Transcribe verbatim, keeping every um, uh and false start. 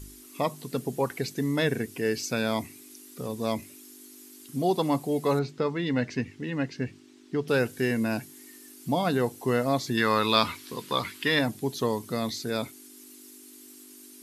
Hattutemppu-podcastin merkeissä ja tuota, muutama kuukausi sitten viimeksi, viimeksi juteltiin maajoukkueen asioilla tuota, G M Putsoon kanssa ja